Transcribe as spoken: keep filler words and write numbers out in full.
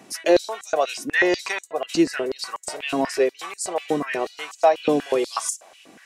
えー、今回はですね、結構な小さなニュースの詰め合わせ、ニュースのコーナーやっていきたいと思います。